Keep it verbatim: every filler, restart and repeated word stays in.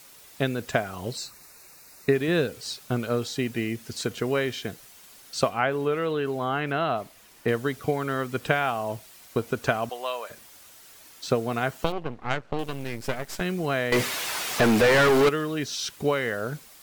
and the towels, it is an O C D situation. So I literally line up every corner of the towel with the towel below it. So when I fold them, I fold them the exact same way, and they are literally square